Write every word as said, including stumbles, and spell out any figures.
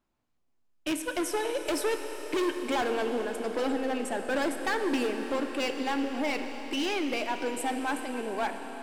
Eso, eso, es, eso es, claro, en algunas, no puedo generalizar, pero es también porque la mujer tiende a pensar más en el hogar.